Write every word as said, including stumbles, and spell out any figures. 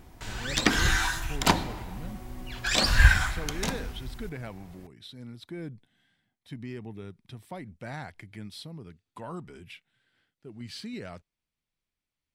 So it is. It's good to have a voice, and it's good to be able to, to fight back against some of the garbage that we see out